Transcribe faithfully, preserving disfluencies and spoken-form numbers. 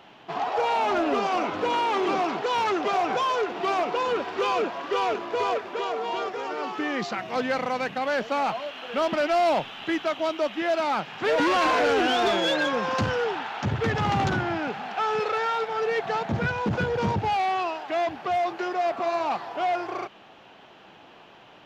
Gol! Gol! Gol! Gol! Gol! Gol! Gol! Gol! Gol! Gol! Gol! Gol! Sacó Hierro de cabeza. No, hombre, no. Pita cuando quiera. ¡Final! ¡Final! El Real Madrid campeón de Europa. Campeón de Europa. El